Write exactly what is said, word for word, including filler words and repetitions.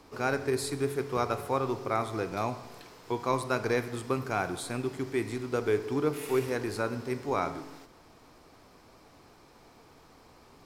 bancária ter sido efetuada fora do prazo legal por causa da greve dos bancários, sendo que o pedido da abertura foi realizado em tempo hábil.